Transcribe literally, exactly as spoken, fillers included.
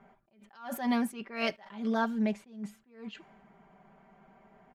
It's also no secret that I love mixing spiritual